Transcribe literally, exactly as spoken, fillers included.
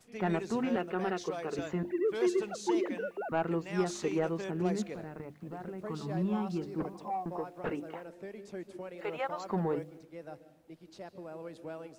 Canatur y la Cámara Costarricense de dar los días feriados al lunes para reactivar la economía y el turismo en Costa Rica. Feriados como el